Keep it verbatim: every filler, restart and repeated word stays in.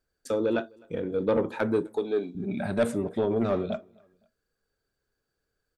ولا لا؟ يعني الإدارة بتحدد كل الأهداف المطلوبة منها ولا لا؟